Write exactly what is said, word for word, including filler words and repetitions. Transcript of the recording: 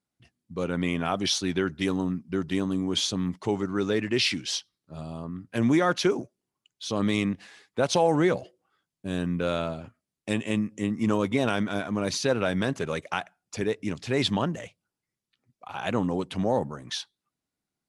But I mean, obviously they're dealing, they're dealing with some COVID related issues. Um, and we are too. So, I mean, that's all real. And, uh, and, and, and, you know, again, I'm, I, when I said it, I meant it. Like I, today, you know, today's Monday. I don't know what tomorrow brings.